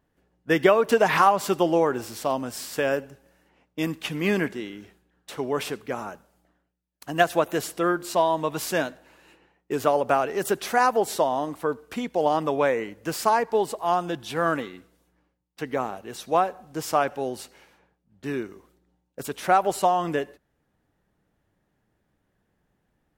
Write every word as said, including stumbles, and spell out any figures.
They go to the house of the Lord, as the psalmist said, in community to worship God. And that's what this third psalm of ascent is all about. It's a travel song for people on the way, disciples on the journey to God. It's what disciples do. It's a travel song that